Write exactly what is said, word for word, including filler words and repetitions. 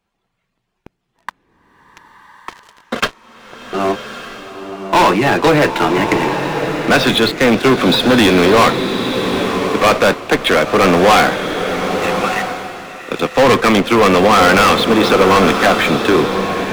Hello? Oh, yeah, go ahead, Tommy, I can hear you. Message just came through from Smitty in New York. About that picture I put on the wire. Yeah, go ahead. There's a photo coming through on the wire now. Smitty said along the caption, too.